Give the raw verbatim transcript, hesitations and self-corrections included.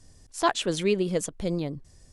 Such was really his opinion.